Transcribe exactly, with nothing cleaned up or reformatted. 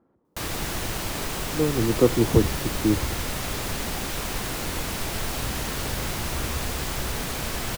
Да, но никак не хочет идти.